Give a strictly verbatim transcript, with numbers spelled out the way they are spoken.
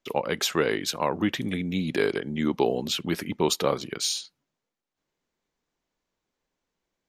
or X-rays are routinely needed in newborns with hypostasias.